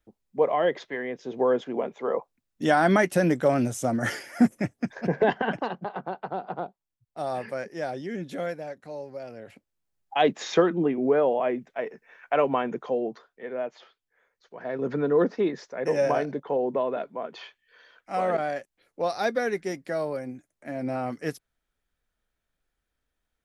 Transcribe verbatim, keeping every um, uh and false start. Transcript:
what our experiences were as we went through. Yeah, I might tend to go in the summer. uh, but yeah, you enjoy that cold weather. I certainly will. I I, I don't mind the cold. Yeah, that's, that's why I live in the Northeast. I don't yeah. mind the cold all that much. All but... right. Well, I better get going. And um, it's